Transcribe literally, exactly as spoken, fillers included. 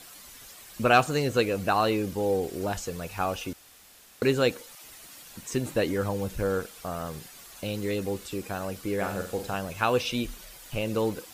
but I also think it's like a valuable lesson, like how she, what is like, since that you're home with her, um, and you're able to kind of like be around her full time, like how has she handled